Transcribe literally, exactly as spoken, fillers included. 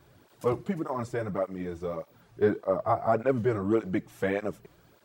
What people don't understand about me is uh, it, uh I, I've never been a really big fan of